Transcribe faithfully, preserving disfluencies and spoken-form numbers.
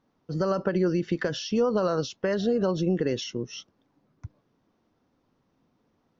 De la periodificació de la despesa i dels ingressos.